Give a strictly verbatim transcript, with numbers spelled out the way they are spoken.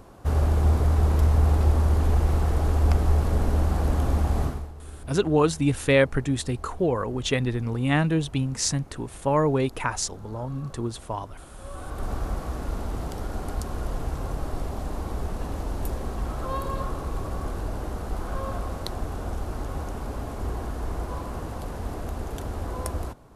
As it was, the affair produced a quarrel which ended in Leander's being sent to a faraway castle belonging to his father.